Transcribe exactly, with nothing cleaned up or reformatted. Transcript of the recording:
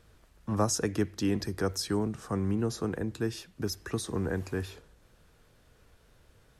Was ergibt die Integration von minus unendlich bis plus unendlich?